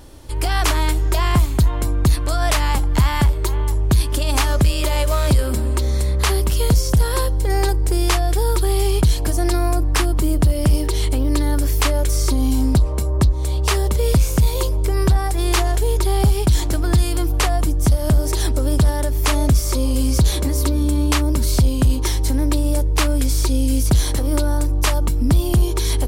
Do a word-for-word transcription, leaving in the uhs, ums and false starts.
Got my guy, but I, I can't help it, I want you. I can't stop and look the other way, cause I know it could be, babe, and you never felt the same. You'd be thinking about it every day. Don't believe in fairy tales, but we got our fantasies, and it's me and you, no she, tryna be out through your sheets. Have you all on top of me? I